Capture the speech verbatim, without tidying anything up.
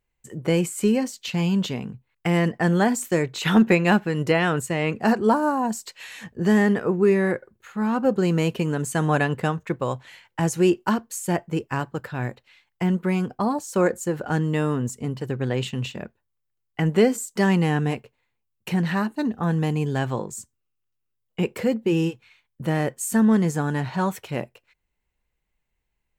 They see us changing, and unless they're jumping up and down saying, "At last," then we're probably making them somewhat uncomfortable as we upset the apple cart and bring all sorts of unknowns into the relationship. And this dynamic can happen on many levels. It could be that someone is on a health kick